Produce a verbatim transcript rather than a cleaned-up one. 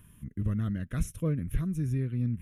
übernahm er Gastrollen in Fernsehserien